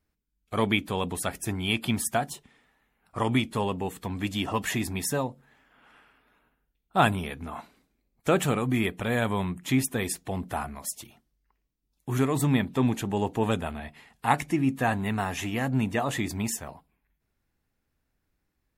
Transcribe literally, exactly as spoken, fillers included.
Robí to, lebo sa chce niekým stať? Robí to, lebo v tom vidí hlbší zmysel? Ani jedno. To, čo robí, je prejavom čistej spontánnosti. Už rozumiem tomu, čo bolo povedané. Aktivita nemá žiadny ďalší zmysel.